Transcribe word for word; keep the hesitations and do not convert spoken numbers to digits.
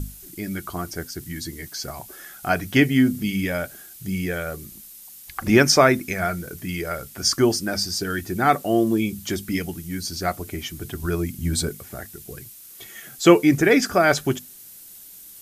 in the context of using Excel. Uh, to give you the uh, the um, the insight and the uh, the skills necessary to not only just be able to use this application, but to really use it effectively. So in today's class, which